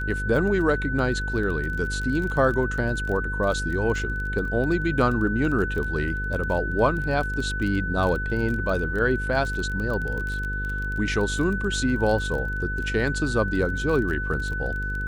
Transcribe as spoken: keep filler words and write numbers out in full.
If then we recognize clearly that steam cargo transport across the ocean can only be done remuneratively at about one-half the speed now attained by the very fastest mailboats, we shall soon perceive also that the chances of the auxiliary principle,